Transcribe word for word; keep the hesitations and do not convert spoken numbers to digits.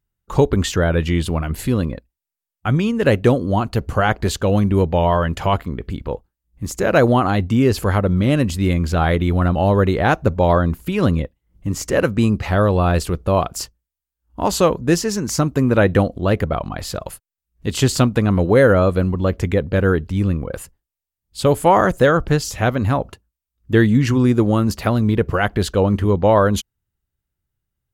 coping strategies when I'm feeling it. I mean that I don't want to practice going to a bar and talking to people. Instead, I want ideas for how to manage the anxiety when I'm already at the bar and feeling it, instead of being paralyzed with thoughts. Also, this isn't something that I don't like about myself. It's just something I'm aware of and would like to get better at dealing with. So far, therapists haven't helped. They're usually the ones telling me to practice going to a bar and